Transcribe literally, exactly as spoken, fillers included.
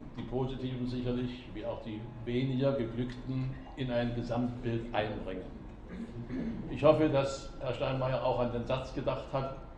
die positiven sicherlich, wie auch die weniger geglückten, in ein Gesamtbild einbringen. Ich hoffe, dass Herr Steinmeier auch an den Satz gedacht hat,